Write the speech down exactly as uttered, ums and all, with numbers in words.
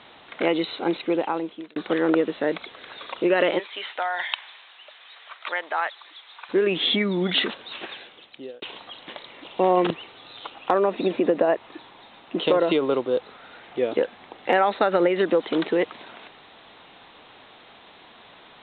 Yeah, just unscrew the Allen keys and put it on the other side. We got an N C Star red dot, really huge. Yeah. Um, I don't know if you can see the dot. You can sorta see a little bit. Yeah. Yeah. And it also has a laser built into it.